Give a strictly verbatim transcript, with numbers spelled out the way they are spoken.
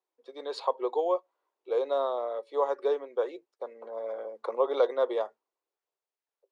نبتدي نسحب لجوه، لقينا في واحد جاي من بعيد، كان كان راجل اجنبي يعني.